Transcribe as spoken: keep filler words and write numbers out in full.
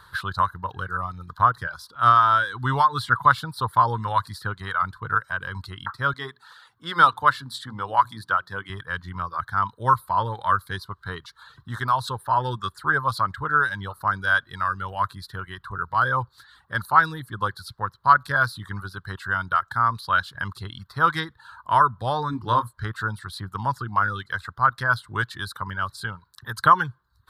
actually talk about later on in the podcast. Uh, we want listener questions, so follow Milwaukee's Tailgate on Twitter at M K E Tailgate. Email questions to milwaukees dot tailgate at gmail dot com or follow our Facebook page. You can also follow the three of us on Twitter, and you'll find that in our Milwaukee's Tailgate Twitter bio. And finally, if you'd like to support the podcast, you can visit patreon dot com slash M K E Tailgate. Our Ball and Glove patrons receive the monthly minor league extra podcast, which is coming out soon. It's coming.